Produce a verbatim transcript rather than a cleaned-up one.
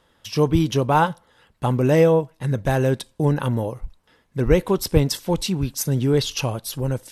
Joby Joba, Bamboleo, and the ballad Un Amor. The record spent forty weeks in the U S charts, one of